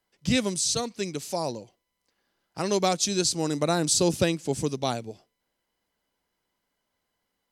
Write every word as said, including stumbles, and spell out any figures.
Give them something to follow. I don't know about you this morning, but I am so thankful for the Bible.